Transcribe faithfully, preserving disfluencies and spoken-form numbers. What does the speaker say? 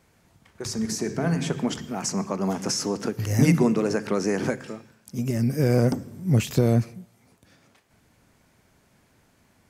Köszönjük szépen, és akkor most Lászlónak adom át a szót, hogy igen. Mit gondol ezekről az érvekről? Igen, most